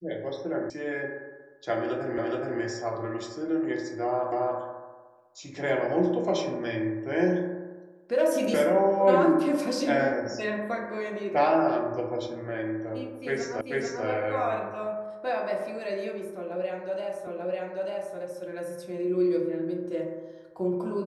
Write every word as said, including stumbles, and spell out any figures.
Eh, forse l'amicizia, cioè almeno per me, almeno per me è stato l'amicizia dell'università, si creava molto facilmente, Però si distruggono anche però eh, facilmente, non so come dire. tanto Sì, facilmente. sì, sono, Questa, sì, sono questa è... d'accordo. Poi vabbè, figurati, io mi sto laureando adesso, sto laureando adesso, adesso nella sezione di luglio finalmente concludo